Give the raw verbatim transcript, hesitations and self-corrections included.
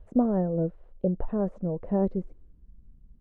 smile of impersonal courtesy.